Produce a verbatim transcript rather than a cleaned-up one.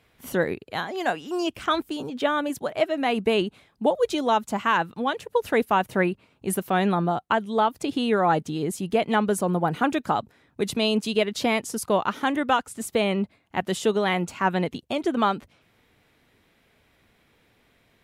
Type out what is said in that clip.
through, uh, you know, in your comfy, in your jammies, whatever it may be, what would you love to have? one triple three five three is the phone number. I'd love to hear your ideas. You get numbers on the one hundred Club, which means you get a chance to score one hundred bucks to spend at the Sugarland Tavern at the end of the month.